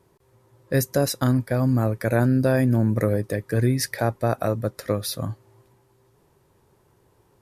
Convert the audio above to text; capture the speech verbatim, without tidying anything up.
Estas ankaŭ malgrandaj nombroj de Grizkapa albatroso.